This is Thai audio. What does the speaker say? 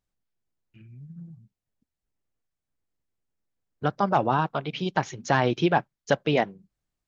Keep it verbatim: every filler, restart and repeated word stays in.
อืมแล้วตอนแบบว่าตอนที่พี่ตัดสินใจที่แบบจะเปลี่ยน